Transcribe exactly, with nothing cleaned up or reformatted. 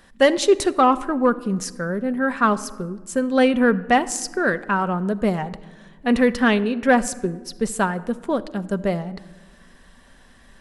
Then she took off her working skirt and her house boots and laid her best skirt out on the bed, and her tiny dress boots beside the foot of the bed.